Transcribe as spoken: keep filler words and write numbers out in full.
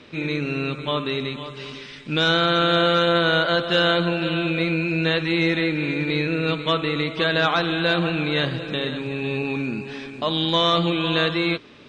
من قبلك ما أتاهم من نذير من قبلك لعلهم يهتدون الله الذي